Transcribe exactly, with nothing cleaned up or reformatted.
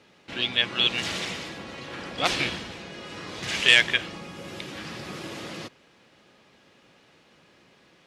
Wegen der blöden Waffenstärke.